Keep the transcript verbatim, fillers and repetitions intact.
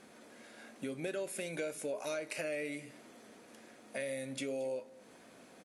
your middle finger for I K, and your